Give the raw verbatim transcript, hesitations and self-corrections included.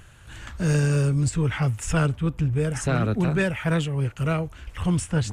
من سوء الحظ صارت وقت البارح، والبارح رجعوا يقراوا ال خمسطاش